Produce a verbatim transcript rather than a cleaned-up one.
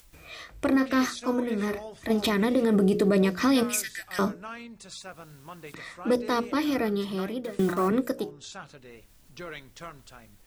Pernahkah kau mendengar rencana dengan begitu banyak hal yang bisa gagal? Betapa herannya Harry dan Ron ketika